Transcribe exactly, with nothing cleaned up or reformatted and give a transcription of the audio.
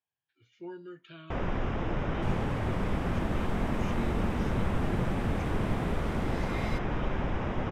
The former town.